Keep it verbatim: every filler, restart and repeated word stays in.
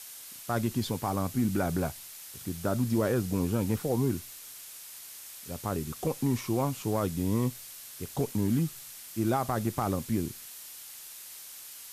Pas de question parlant pile blabla. Parce que Dadou dit ouais, est-ce bon gens une formule. Il a parlé de contenu show, show a gagné et contenu li et là pas de parlant pile.